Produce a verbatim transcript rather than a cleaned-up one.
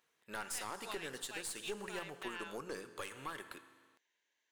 நான் சாதிக்க நினைச்சதை செய்ய முடியாம போயிடுமோன்னு பயமா இருக்கு.